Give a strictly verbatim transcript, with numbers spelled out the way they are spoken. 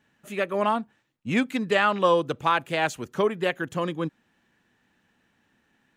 you got going on, you can download the podcast with Cody Decker, Tony Gwynn.